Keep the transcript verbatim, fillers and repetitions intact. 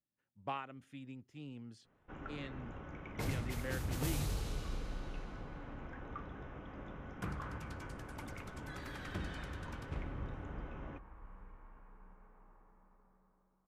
bottom-feeding teams in you know, the American League.